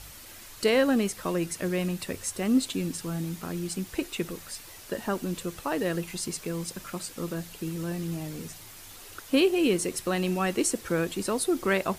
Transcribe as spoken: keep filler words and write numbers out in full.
Dale and his colleagues are aiming to extend students' learning by using picture books that help them to apply their literacy skills across other key learning areas. Here he is explaining why this approach is also a great opportunity